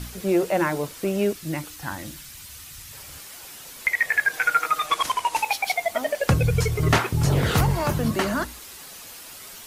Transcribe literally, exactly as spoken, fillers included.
you, and I will see you next time. What happened behind?